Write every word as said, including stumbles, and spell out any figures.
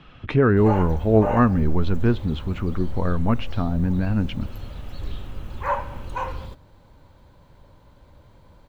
To carry over a whole army was a business which would require much time and management.